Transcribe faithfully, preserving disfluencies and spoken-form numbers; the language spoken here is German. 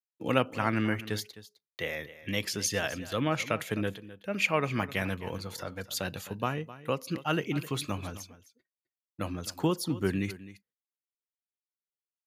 oder planen möchtest, der nächstes Jahr im Sommer stattfindet, dann schau doch mal gerne bei uns auf der Webseite vorbei. Dort sind alle Infos nochmals, nochmals kurz und bündig